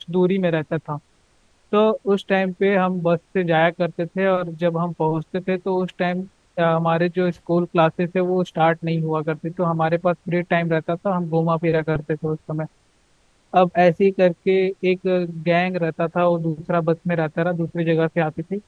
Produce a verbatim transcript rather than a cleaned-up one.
दूरी में रहता था। तो उस टाइम पे हम बस से जाया करते थे, और जब हम पहुंचते थे तो उस टाइम हमारे जो स्कूल क्लासेस है वो स्टार्ट नहीं हुआ करती, तो हमारे पास फ्री टाइम रहता था, हम घूमा फिरा करते थे उस समय। अब ऐसे ही करके एक गैंग रहता था, वो दूसरा बस में रहता रहा, दूसरी जगह से आती थी।